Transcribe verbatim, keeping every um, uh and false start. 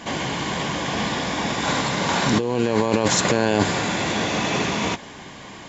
доля воровская.